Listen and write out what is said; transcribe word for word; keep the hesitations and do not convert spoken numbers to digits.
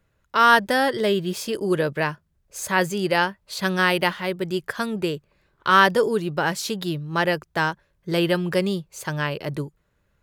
ꯑꯥꯗ ꯂꯩꯔꯤꯁꯤ ꯎꯔꯕ꯭ꯔꯥ? ꯁꯖꯤꯔꯥ ꯁꯉꯥꯏꯔꯥ ꯍꯥꯏꯕꯗꯤ ꯈꯪꯗꯦ, ꯑꯥꯗ ꯎꯔꯤꯕ ꯑꯁꯤꯒꯤ ꯃꯔꯛꯇ ꯂꯩꯔꯝꯒꯅꯤ ꯁꯉꯥꯏ ꯑꯗꯨ꯫